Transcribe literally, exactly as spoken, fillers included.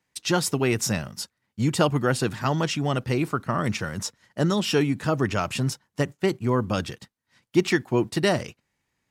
It's just the way it sounds. You tell Progressive how much you want to pay for car insurance, and they'll show you coverage options that fit your budget. Get your quote today